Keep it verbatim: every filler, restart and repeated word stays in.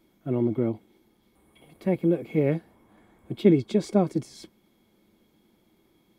and on the grill. Take a look here, the chili's just started to